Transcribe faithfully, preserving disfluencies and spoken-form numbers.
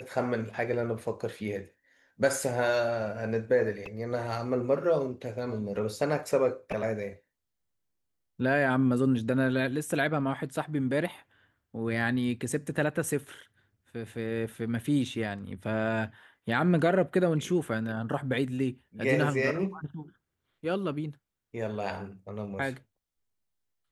تخمن الحاجة اللي أنا بفكر فيها دي. بس ه... هنتبادل يعني، أنا هعمل مرة وأنت هتعمل مرة، بس أنا هكسبك كالعادة يعني. لا يا عم، ما اظنش ده. انا ل- لسه لعبها مع واحد صاحبي امبارح، ويعني كسبت ثلاثة صفر في في في ما فيش يعني. ف يا عم جرب كده ونشوف، انا هنروح بعيد ليه؟ ادينا جاهز هنجرب يعني؟ ونشوف. يلا بينا. يلا يا عم أنا موافق. حاجة